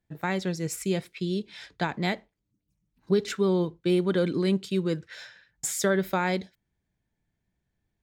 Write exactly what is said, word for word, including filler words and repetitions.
advisors is C F P dot net, which will be able to link you with certified